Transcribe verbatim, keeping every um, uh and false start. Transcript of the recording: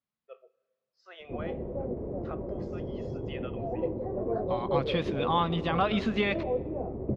是因为它不是异世界的东西。哦哦，确实哦，你讲到异世界。